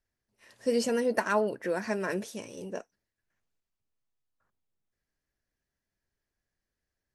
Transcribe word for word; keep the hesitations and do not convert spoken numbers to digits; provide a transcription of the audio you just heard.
所以就相当于打五折，还蛮便宜的。